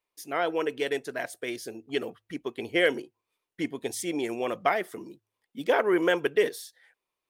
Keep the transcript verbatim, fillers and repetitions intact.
Now I want to get into that space and, you know, people can hear me. People can see me and want to buy from me. You got to remember this.